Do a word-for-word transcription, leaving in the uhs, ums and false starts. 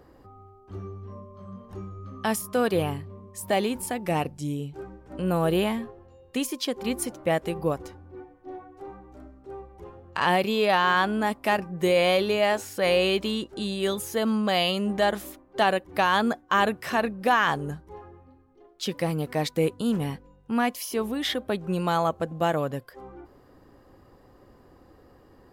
Астория, столица Гардии. Нория, тысяча тридцать пятый год. Арианна, Корделия, Сейри, Илсе, Мейндорф, Таркан, Аркхарган. Чеканя каждое имя, мать все выше поднимала подбородок.